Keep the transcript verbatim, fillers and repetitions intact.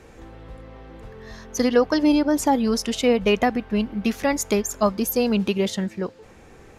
So the local variables are used to share data between different steps of the same integration flow.